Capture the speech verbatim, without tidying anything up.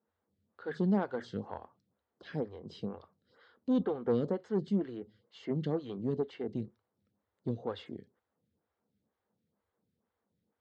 可是那个时候啊，太年轻了，不懂得在字句里寻找隐约的确定，又或许